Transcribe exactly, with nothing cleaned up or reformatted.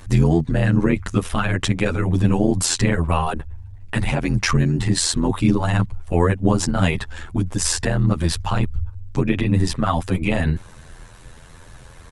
The old man raked the fire together with an old stair-rod, and having trimmed his smoky lamp, for it was night, with the stem of his pipe, put it in his mouth again.